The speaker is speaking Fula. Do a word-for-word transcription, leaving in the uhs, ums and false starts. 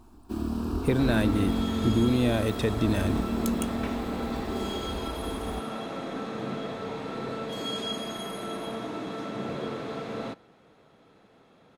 Hirnaange duniya e teddinaandi.